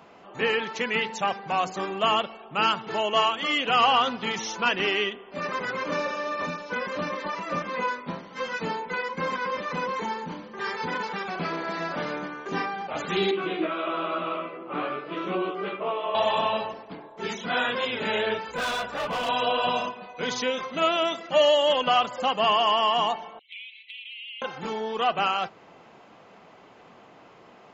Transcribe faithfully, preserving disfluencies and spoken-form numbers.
Mülkümü çapmasınlar, mahvola İran düşməni. Asildiler, artık sefa, düşməni etse sabah. Işıqlıq olar sabah, nura bak.